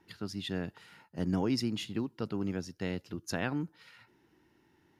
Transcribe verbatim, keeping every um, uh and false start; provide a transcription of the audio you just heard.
Das ist ein, ein neues Institut an der Universität Luzern.